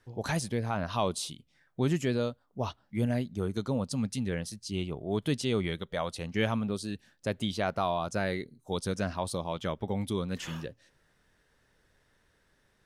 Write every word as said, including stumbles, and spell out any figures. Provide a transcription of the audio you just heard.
我开始对他很好奇，我就觉得哇，原来有一个跟我这么近的人是街友。我对街友有一个标签，觉得他们都是在地下道啊，在火车站好手好脚不工作的那群人。